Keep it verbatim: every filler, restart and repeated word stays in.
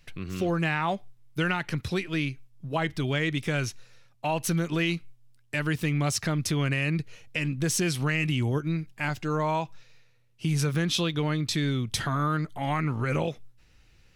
mm-hmm. for now. They're not completely wiped away because ultimately everything must come to an end. And this is Randy Orton, after all. He's eventually going to turn on Riddle.